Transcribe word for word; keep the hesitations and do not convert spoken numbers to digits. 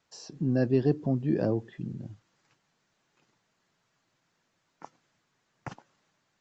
n'avait répondu à aucune.